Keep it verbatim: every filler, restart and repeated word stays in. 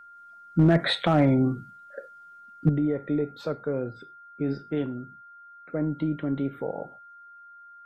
Next time the eclipse occurs is in twenty twenty-four.